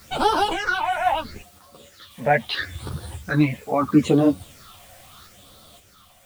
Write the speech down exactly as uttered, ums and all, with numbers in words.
but আমি ওর পিছনে